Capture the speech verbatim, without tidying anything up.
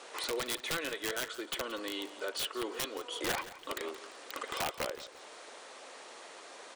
So when you're turning it, you're actually turning the that screw inwards? Yeah. Okay. Okay. Clockwise.